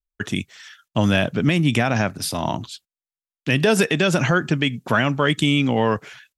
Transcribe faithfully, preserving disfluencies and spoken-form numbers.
on that. But man, you got to have the songs. It doesn't, it doesn't hurt to be groundbreaking or